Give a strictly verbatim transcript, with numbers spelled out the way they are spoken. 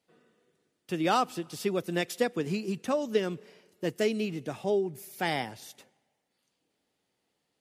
to the opposite to see what the next step was. He, he told them that they needed to hold fast